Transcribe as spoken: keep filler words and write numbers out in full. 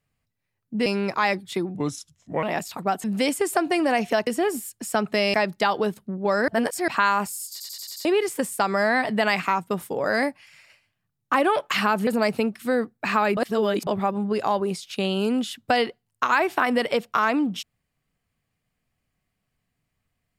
thing I actually was wanting us to talk about. So this is something that I feel like this is something I've dealt with worse than this past, maybe just this summer than I have before. I don't have this, and I think for how I feel, it will probably always change. But I find that if I'm